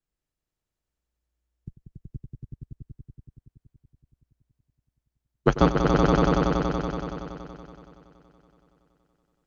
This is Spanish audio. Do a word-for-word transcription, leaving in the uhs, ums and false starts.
Bastante.